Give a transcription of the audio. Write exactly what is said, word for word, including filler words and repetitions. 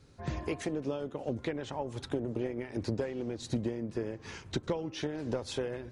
Ik vind het leuker om kennis over te kunnen brengen en te delen met studenten, te coachen, dat ze